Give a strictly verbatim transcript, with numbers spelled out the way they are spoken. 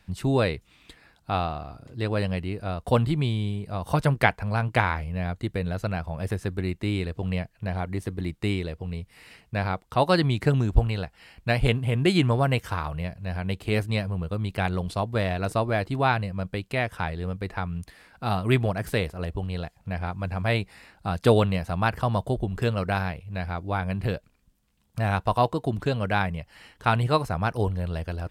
ช่วยเอ่อเรียกว่ายังไงดีเอ่อคนที่มีเอ่อข้อจำกัดทางร่างกายนะครับที่เป็นลักษณะของ accessibility อะไรพวกนี้นะครับ disability อะไรพวกนี้นะครับเขาก็จะมีเครื่องมือพวกนี้แหละนะเห็นเห็นได้ยินมาว่าในข่าวเนี้ยนะครับในเคสเนี้ยมันเหมือนก็มีการลงซอฟต์แวร์แล้วซอฟต์แวร์ที่ว่าเนี่ยมันไปแก้ไขหรือมันไปทำเอ่อ remote access อะไรพวกนี้แหละนะครับมันทำให้โจรเนี่ยสามารถเข้ามาควบคุมเครื่องเราได้นะครับว่างั้นเถอะนะครับพอเขาก็คุมเครื่องเราได้เนี่ยคราวนี้เขาก็สามารถโอนเงินอะไรกันแล้ว